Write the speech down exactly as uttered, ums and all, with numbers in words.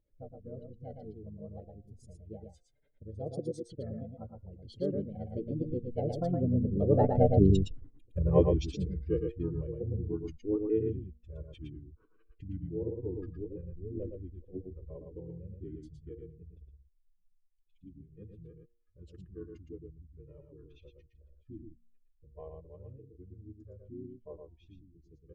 Girls with tattoos were more likely to say yes. The results of this experiment are quite disturbing, as they indicate that guys find women with lower back tattoos. And I'll just interject here my own words for a tattoo to be more approachable and more likely to open about going on dates and getting intimate as compared to women who do not wear such a tattoo. The bottom line is that women with tattoos are perceived as the